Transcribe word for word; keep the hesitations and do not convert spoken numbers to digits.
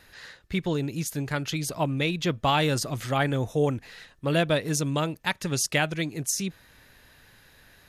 People in eastern countries are major buyers of rhino horn. Maleba is among activists gathering in Sea